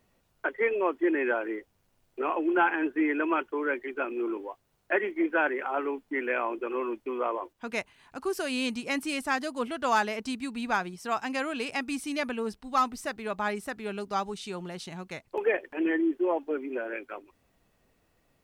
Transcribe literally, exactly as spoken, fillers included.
အထင်ကိုဖြစ်နေတာတွေနော်အခုနာ N C A လက်မှတ်ထိုးတဲ့ကိစ္စမျိုးလို့ပေါ့အဲ့ဒီကိစ္စတွေအားလုံးပြည်လဲအောင်ကျွန်တော်တို့ကြိုးစားပါမယ်ဟုတ်ကဲ့အခုဆိုရင်ဒီ N C A စာချုပ်ကိုလွှတ်တော်ကလည်းအတည်ပြုပြီးပါပြီဆိုတော့အန်ကယ်တို့လေ M P C နဲ့ဘယ်လိုပူးပေါင်းဆက်ပြီးတော့ဘာတွေဆက်ပြီးတော့လုပ်သွားဖို့ရှိအောင်မလဲရှင်ဟုတ်ကဲ့ဟုတ်ကဲ့ N L D ဆိုတော့ဖွဲ့ပြီးလာတဲ့အခါမှာ